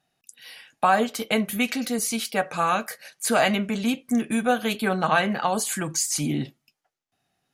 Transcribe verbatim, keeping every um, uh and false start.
Bald entwickelte sich der Park zu einem beliebten überregionalen Ausflugsziel.